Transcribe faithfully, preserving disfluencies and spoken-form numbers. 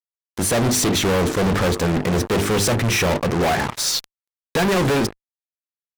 the seventy-six-year-old former president in his bid for a second shot at the White House. Danielle Vince